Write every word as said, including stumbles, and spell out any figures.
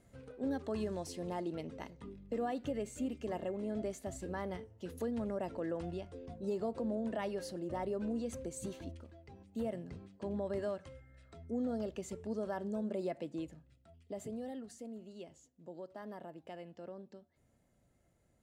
un apoyo emocional y mental. Pero hay que decir que la reunión de esta semana, que fue en honor a Colombia, llegó como un rayo solidario muy específico, tierno, conmovedor, uno en el que se pudo dar nombre y apellido. La señora Luceni Díaz, bogotana radicada en Toronto,